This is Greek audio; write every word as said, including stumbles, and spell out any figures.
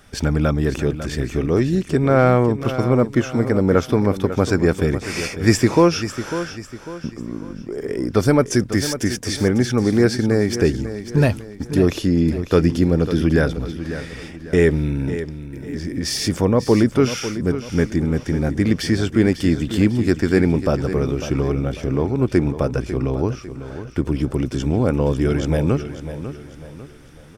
Να μιλάμε για αρχαιότητες ή αρχαιολόγοι και να προσπαθούμε να πείσουμε και να μοιραστούμε αυτό που μας ενδιαφέρει. Δυστυχώς, το θέμα της, της, της, της σημερινής συνομιλίας είναι η στέγη. Ναι. Και όχι το αντικείμενο της δουλειάς μας. Ε, ε, συμφωνώ απολύτως με, με, την, με την αντίληψή σας που είναι και η δική μου, γιατί δεν ήμουν πάντα πρόεδρος του Συλλόγου Ελλήνων Αρχαιολόγων, ούτε ήμουν πάντα αρχαιολόγος του Υπουργείου Πολιτισμού, ενώ διορισμένος.